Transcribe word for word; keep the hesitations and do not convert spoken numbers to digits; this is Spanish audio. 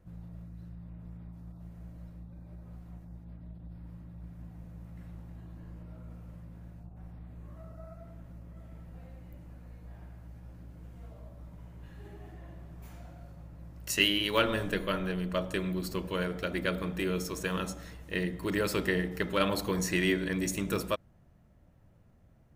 Sí, igualmente, Juan, de mi parte un gusto poder platicar contigo estos temas. Eh, curioso que, que podamos coincidir en distintos